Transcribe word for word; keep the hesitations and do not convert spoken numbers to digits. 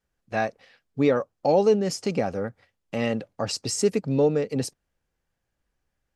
that we are all in this together, and our specific moment in a